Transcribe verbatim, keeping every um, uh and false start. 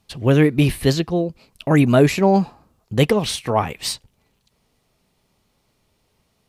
So whether it be physical or emotional, they cause stripes.